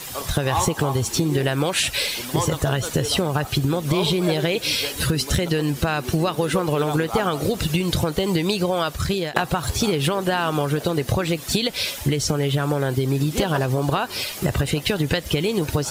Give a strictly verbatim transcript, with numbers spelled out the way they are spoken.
traversée clandestine de la Manche. Mais cette arrestation a rapidement dégénéré. Frustré de ne pas pouvoir rejoindre l'Angleterre, un groupe d'une trentaine de migrants a pris à partie les gendarmes en jetant des projectiles, blessant légèrement l'un des militaires à l'avant-bras. La préfecture du Pas-de-Calais nous